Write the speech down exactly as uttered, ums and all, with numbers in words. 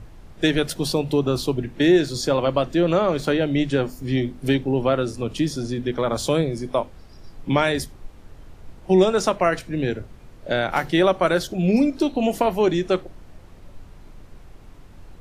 teve a discussão toda sobre peso, se ela vai bater ou não. Isso aí a mídia veiculou várias notícias e declarações e tal. Mas, pulando essa parte primeiro, é, a Keila aparece muito como favorita